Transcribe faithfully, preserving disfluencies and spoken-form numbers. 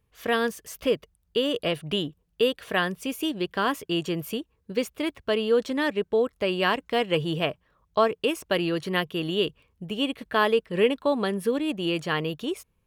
France स्थित A F D, एक फ़्रांसीसी विकास agency, विस्तृत परियोजना रिपोर्ट तैयार कर रही है और इस परियोजना के लिए दीर्घकालिक ऋण को मंजूरी दिए जाने की